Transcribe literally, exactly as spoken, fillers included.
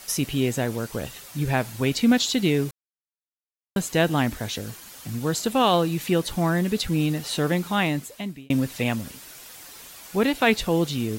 C P As I work with. You have way too much to do, plus deadline pressure, and worst of all, you feel torn between serving clients and being with family. What if I told you